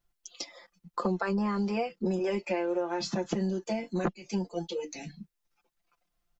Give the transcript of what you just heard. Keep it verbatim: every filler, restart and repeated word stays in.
Konpainia handiek milioika euro gastatzen dute marketing kontuetan.